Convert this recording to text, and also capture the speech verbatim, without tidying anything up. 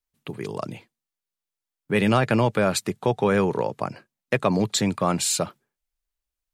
ulottuvillani. Vedin aika nopeasti koko Euroopan, eka mutsin kanssa,